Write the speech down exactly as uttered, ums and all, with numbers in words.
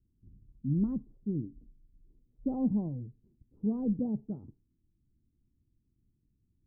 Mott Street, Soho, Tribeca.